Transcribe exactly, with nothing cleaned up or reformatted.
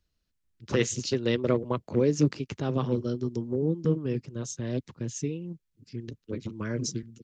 Não sei se te lembra alguma coisa, o que que tava rolando no mundo, meio que nessa época, assim, um pouquinho depois de março de